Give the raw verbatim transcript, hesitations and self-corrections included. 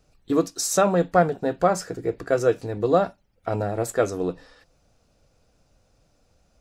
И вот самая памятная Пасха, такая показательная была, она рассказывала,